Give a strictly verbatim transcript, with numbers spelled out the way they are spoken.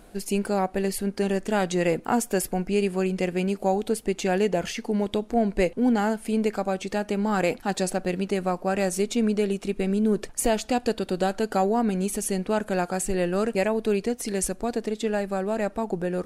Susțin că apele sunt în retragere. Astăzi, pompierii vor interveni cu autospeciale, dar și cu motopompe, una fiind de capacitate mare. Aceasta permite evacuarea zece mii de litri pe minut. Se așteaptă totodată ca oamenii să se întoarcă la casele lor, iar autoritățile să poată trece la evaluarea pagubelor